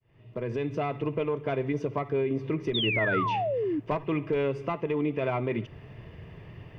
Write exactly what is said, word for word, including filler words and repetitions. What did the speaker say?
Prezența trupelor care vin să facă instrucție militară aici. Faptul că Statele Unite ale Americii